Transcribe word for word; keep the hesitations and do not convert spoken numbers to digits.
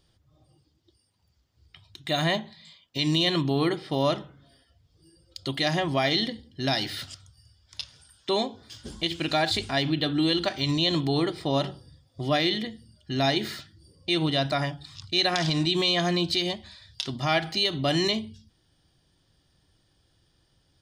तो क्या है, इंडियन बोर्ड फॉर, तो क्या है, वाइल्ड लाइफ। तो इस प्रकार से आई बी डब्ल्यू एल का Indian board for wild life ये हो जाता है। ये रहा हिंदी में यहाँ नीचे है। तो भारतीय वन्य